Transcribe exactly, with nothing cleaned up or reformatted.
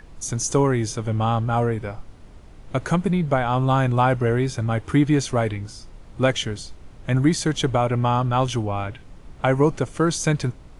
and stories of Imam Al-Rida. Accompanied by online libraries and my previous writings, lectures, and research about Imam Al-Jawad, I wrote the first sentence